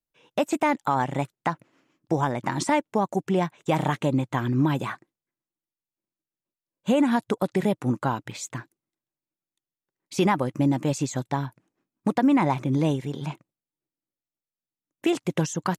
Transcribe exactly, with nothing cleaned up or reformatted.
Etsitään aarretta, puhalletaan saippuakuplia ja rakennetaan maja. Heinähattu otti repun kaapista. Sinä voit mennä vesisotaa, mutta minä lähden leirille. Vilttitossu katsoi